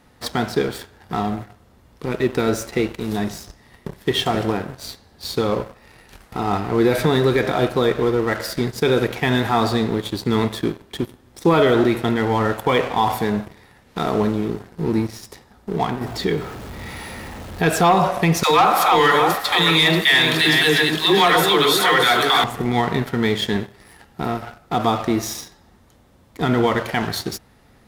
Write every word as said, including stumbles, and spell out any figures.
expensive, um, but it does take a nice fisheye lens. So uh, I would definitely look at the Icolite or the Rexy instead of the Canon housing, which is known to, to flood or leak underwater quite often uh, when you least want it to. That's all. Thanks a lot for tuning in, and please visit blue water photo store dot com for more information uh, about these underwater camera systems.